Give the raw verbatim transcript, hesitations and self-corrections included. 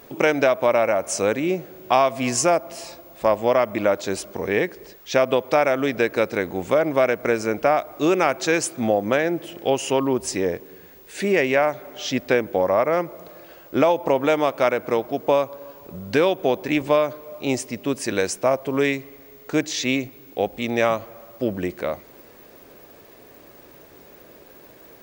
Suprem de Apărare a Țării a avizat favorabil acest proiect și adoptarea lui de către Guvern va reprezenta în acest moment o soluție, fie ea și temporară, la o problemă care preocupă deopotrivă instituțiile statului, cât și opinia publică.